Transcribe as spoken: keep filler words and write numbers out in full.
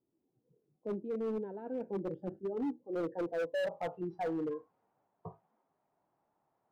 Contiene una larga conversación con el cantautor Joaquín Sabina.